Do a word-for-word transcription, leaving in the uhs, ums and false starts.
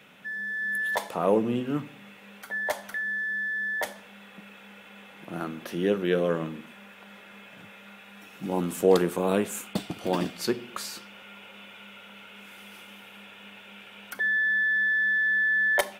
power meter, and here we are on one forty-five point six.